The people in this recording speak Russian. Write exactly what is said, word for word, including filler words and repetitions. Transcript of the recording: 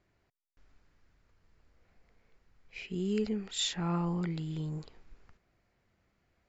фильм шао линь